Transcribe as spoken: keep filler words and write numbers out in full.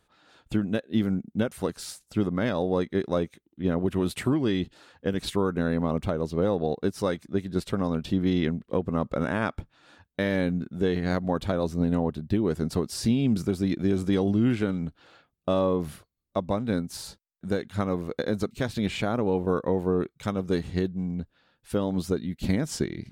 through net, even Netflix through the mail, like it, like you know, which was truly an extraordinary amount of titles available. It's like they could just turn on their T V and open up an app, and they have more titles than they know what to do with. And so it seems there's the there's the illusion of abundance that kind of ends up casting a shadow over over kind of the hidden films that you can't see.